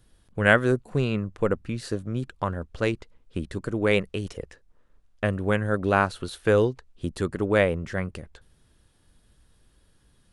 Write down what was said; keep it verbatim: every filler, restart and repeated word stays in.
Whenever the queen put a piece of meat on her plate, he took it away and ate it, and when her glass was filled, he took it away and drank it.